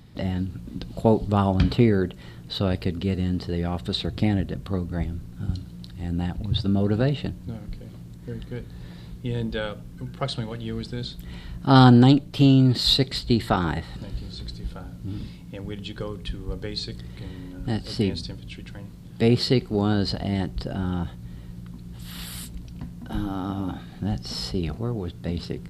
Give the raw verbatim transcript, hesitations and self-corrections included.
and, quote, volunteered so I could get into the officer candidate program. Um, and that was the motivation. Okay, very good. And uh, approximately what year was this? Uh, nineteen sixty-five. nineteen sixty-five. Mm-hmm. And where did you go to uh, basic and uh, advanced see. infantry training? Basic was at, uh, uh, let's see, where was basic?